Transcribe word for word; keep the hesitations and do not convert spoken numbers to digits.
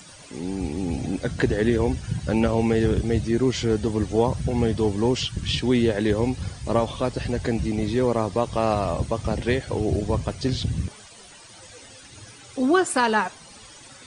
نأكد عليهم انهم ما يديروش دوبل فوا وما يدوبلوش شويه عليهم، راه واخا حتى حنا كندينيجيو راه باقا باقا الريح وباقا الثلج. وصل